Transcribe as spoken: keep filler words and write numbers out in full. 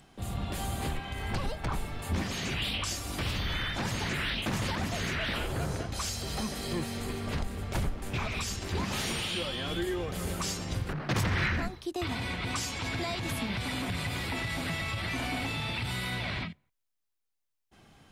やるようだ。本気ではないですね。